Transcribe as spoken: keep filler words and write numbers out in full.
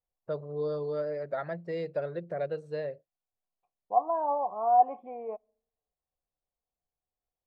طب وعملت ايه؟ تغلبت على ده ازاي؟ والله هو قالت لي